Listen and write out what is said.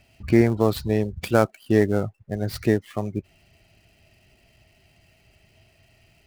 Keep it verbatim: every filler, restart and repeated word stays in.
Game was named Clark Jaeger, an escape from the